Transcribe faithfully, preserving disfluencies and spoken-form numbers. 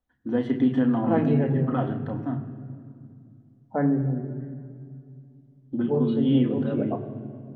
वैसे टीचर ना हो तो पढ़ा सकता हूँ ना। हाँ जी हाँ जी, बिल्कुल यही होता है भाई।